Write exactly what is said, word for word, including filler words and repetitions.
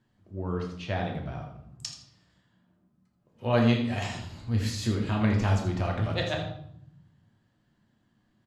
worth chatting about? Well, you, we've shoot. How many times have we talked about this?